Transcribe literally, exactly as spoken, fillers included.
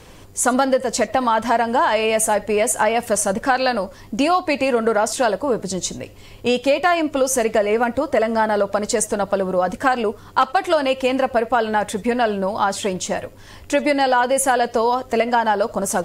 సంబంధిత చట్టం ఆధారంగా ఐఏఎస్, ఐపీఎస్, ఐఎఫ్ఎస్ అధికారులను డీఓపీటీ రెండు రాష్ట్రాలకు విభజించింది. ఈ కేటాయింపులు సరిగా లేవంటూ తెలంగాణలో పనిచేస్తున్న పలువురు అధికారులు అప్పట్లోనే కేంద్ర పరిపాలనా ట్రిబ్యునల్ను ఆశ్రయించారు. ట్రిబ్యునల్ ఆదేశాలతో తెలంగాణలో కొనసాగుతుంది.